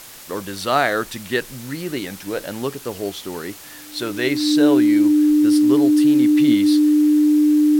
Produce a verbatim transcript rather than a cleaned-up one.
or desire to get really into it and look at the whole story. So they sell you this little teeny piece